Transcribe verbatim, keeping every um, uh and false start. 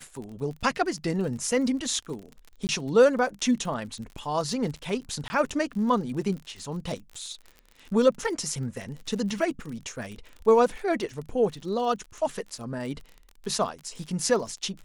fool, we'll pack up his dinner and send him to school. He shall learn about two times and parsing and capes and how to make money with inches on tapes. We'll apprentice him then to the drapery trade, where I've heard it reported large profits are made. Besides, he can sell us cheap